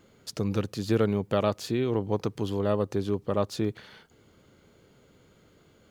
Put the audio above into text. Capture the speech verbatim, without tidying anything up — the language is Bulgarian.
стандартизирани операции. Робота позволява тези операции